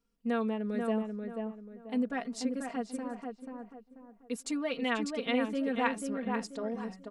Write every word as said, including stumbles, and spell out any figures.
No, mademoiselle. No, mademoiselle. And the Breton shook his head sadly. It's too late now to get anything of that sort in this dull head.